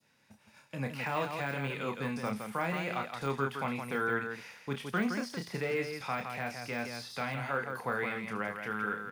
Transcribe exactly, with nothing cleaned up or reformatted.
And the Cal Academy opens on Friday, October twenty-third, which brings us to today's podcast guest, Steinhardt Aquarium Director